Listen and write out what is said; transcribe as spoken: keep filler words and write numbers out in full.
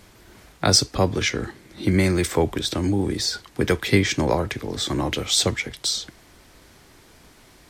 As a publisher, he mainly focused on movies, with occasional articles on other subjects.